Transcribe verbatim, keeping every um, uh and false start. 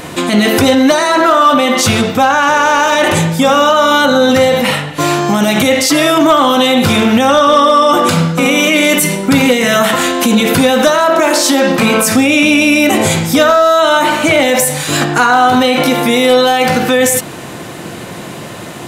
And if in that moment you bite your lip, wanna get you on and you know it's real. Can you feel the pressure between your hips? I'll make you feel like the first